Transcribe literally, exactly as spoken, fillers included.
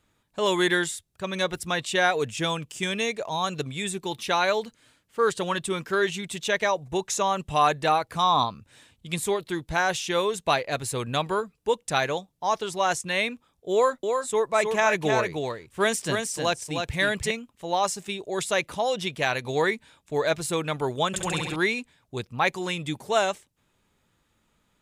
Hello, readers. Coming up, it's my chat with Joan Koenig on The Musical Child. First, I wanted to encourage you to check out books on pod dot com. You can sort through past shows by episode number, book title, author's last name, or, or sort, by, sort category. by category. For instance, For instance select, select the parenting, the philosophy, or psychology category for episode number one twenty-three with Michaeline Doucleff.